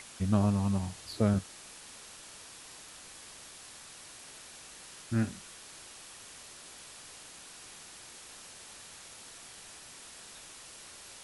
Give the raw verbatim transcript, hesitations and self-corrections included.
No, no, no. Sì. Mm.